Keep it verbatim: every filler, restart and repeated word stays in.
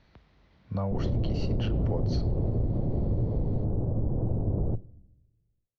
наушники си джи подс